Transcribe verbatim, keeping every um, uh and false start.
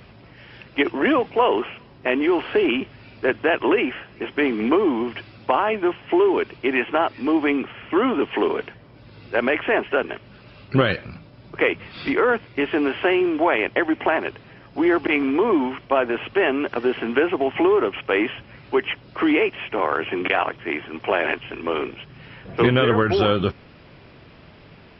Get real close, and you'll see that that leaf is being moved by the fluid. It is not moving through the fluid. That makes sense, doesn't it? Right. Okay, the Earth is in the same way in every planet. We are being moved by the spin of this invisible fluid of space, which creates stars and galaxies and planets and moons. So in other words, uh, the